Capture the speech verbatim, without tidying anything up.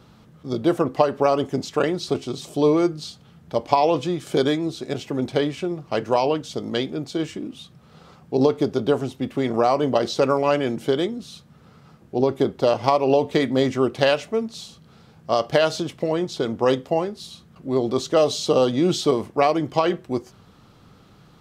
The different pipe routing constraints such as fluids, topology, fittings, instrumentation, hydraulics, and maintenance issues. We'll look at the difference between routing by centerline and fittings. We'll look at uh, how to locate major attachments, uh, passage points, and break points. We'll discuss uh, use of routing pipe with